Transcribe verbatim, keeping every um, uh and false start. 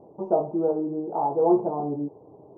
shall do everyday ah that one cannot already